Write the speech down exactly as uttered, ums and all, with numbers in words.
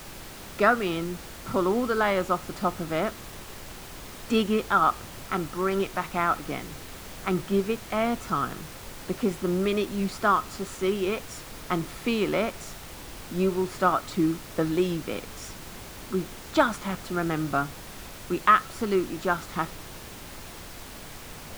go in, pull all the layers off the top of it, dig it up and bring it back out again and give it airtime, because the minute you start to see it and feel it, you will start to believe it. We just have to remember, we absolutely just have